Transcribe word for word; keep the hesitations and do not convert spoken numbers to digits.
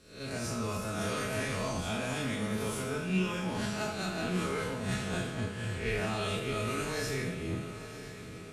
Cansando bastante hoy, pero vamos, Jaime, con el doctor lo vemos. Lo vemos. Eh, ah, los lunes voy a seguir aquí.